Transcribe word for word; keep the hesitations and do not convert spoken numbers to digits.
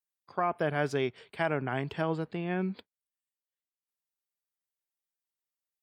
crop that has a cat o' nine tails at the end.